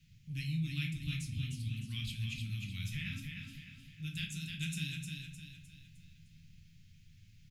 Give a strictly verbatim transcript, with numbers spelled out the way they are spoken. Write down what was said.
that you would like to play some players on the roster that you would otherwise have. That that's a that's a that's a that's a